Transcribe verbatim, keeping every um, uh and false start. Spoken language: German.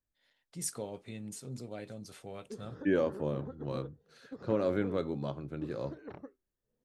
Die Scorpions und so weiter und so fort. Ne? Ja, voll, voll. Kann man auf jeden Fall gut machen, finde ich auch.